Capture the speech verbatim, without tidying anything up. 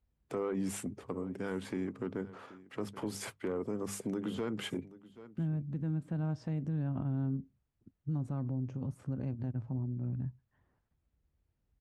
daha iyisin falan diye her şeyi böyle biraz pozitif bir yerden aslında güzel bir şey. Evet, bir de mesela şeydir ya, e, nazar boncuğu asılır evlere falan böyle.